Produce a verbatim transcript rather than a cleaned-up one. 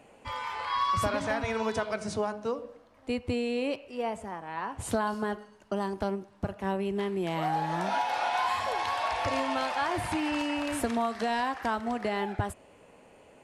Sarah Sehan ingin mengucapkan sesuatu? Titi. Iya Sarah. Selamat ulang tahun perkawinan ya. Terima kasih. Semoga kamu dan pas